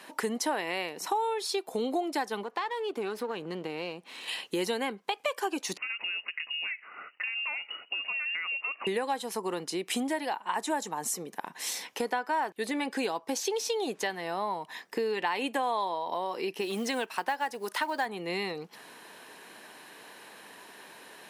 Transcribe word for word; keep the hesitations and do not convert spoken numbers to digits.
근처에 서울시 공공자전거 따릉이 대여소가 있는데 예전엔 빽빽하게 주 빌려가셔서 그런지 빈자리가 아주 아주 많습니다. 게다가 요즘엔 그 옆에 싱싱이 있잖아요. 그 라이더 이렇게 인증을 받아가지고 타고 다니는